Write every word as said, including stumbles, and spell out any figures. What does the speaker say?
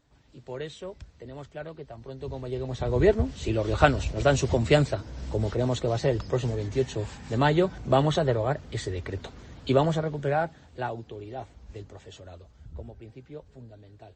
Y por eso tenemos claro que tan pronto como lleguemos al gobierno, si los riojanos nos dan su confianza, como creemos que va a ser el próximo veintiocho de mayo, vamos a derogar ese decreto y vamos a recuperar la autoridad del profesorado como principio fundamental.